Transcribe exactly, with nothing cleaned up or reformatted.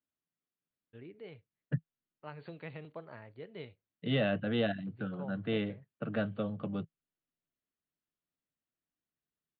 Beli deh. Langsung ke handphone aja deh. Iya, tapi ya itu Lebih nanti kompak ya. tergantung kebut